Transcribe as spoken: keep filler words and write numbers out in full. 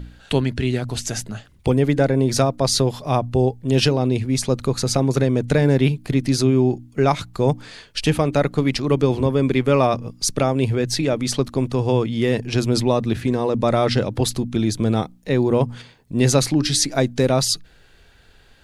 To mi príde ako scestné. Po nevydarených zápasoch a po neželaných výsledkoch sa samozrejme tréneri kritizujú ľahko. Štefan Tarkovič urobil v novembri veľa správnych vecí a výsledkom toho je, že sme zvládli finále baráže a postúpili sme na Euro. Nezaslúži si aj teraz